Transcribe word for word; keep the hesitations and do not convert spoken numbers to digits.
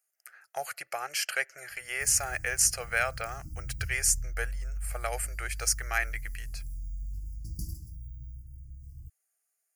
Auch die Bahnstrecken Riesa–Elsterwerda und Dresden–Berlin verlaufen durch das Gemeindegebiet.